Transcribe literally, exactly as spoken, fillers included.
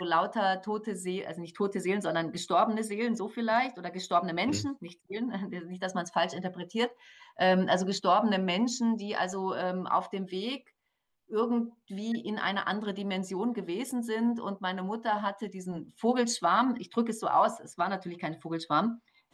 lauter tote Seelen, also nicht tote Seelen, sondern gestorbene Seelen, so vielleicht, oder gestorbene Menschen, mhm. nicht Seelen, nicht, dass man es falsch interpretiert, ähm, also gestorbene Menschen, die also ähm, auf dem Weg irgendwie in eine andere Dimension gewesen sind. Und meine Mutter hatte diesen Vogelschwarm, ich drücke es so aus, es war natürlich kein Vogelschwarm,